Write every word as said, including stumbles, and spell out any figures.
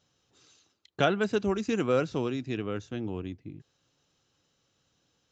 کل ویسے تھوڑی سی ریورس ہو رہی تھی ریورس سوئنگ ہو رہی تھی